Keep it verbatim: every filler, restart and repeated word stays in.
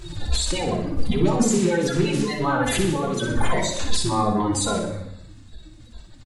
Still, you will see there is reason in my refusal of his request, smiled Monceau.